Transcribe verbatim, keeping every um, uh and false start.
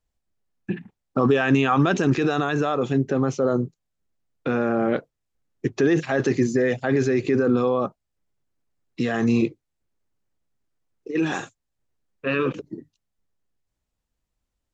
طب يعني عامة كده أنا عايز أعرف أنت مثلا آه، ابتديت حياتك إزاي؟ حاجة زي كده اللي هو يعني إيه؟ لا، فاهم؟